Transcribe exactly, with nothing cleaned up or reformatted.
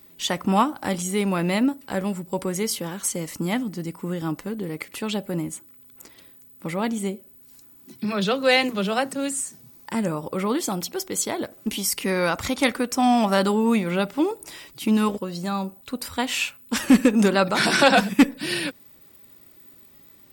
Chaque mois, Alizée et moi-même allons vous proposer sur R C F Nièvre de découvrir un peu de la culture japonaise. Bonjour Alizée. Bonjour Gwen, bonjour à tous. Alors, aujourd'hui c'est un petit peu spécial, puisque après quelques temps en vadrouille au Japon, tu nous reviens toute fraîche de là-bas.